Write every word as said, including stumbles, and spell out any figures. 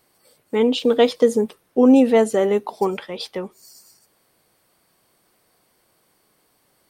Menschenrechte sind universelle Grundrechte.